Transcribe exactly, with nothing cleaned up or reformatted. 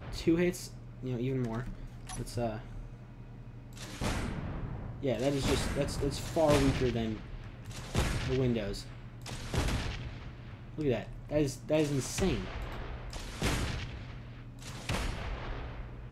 Two hits, you know, even more. Let's uh. Yeah, that is just that's that's far weaker than the Windows. Look at that. That is that is insane.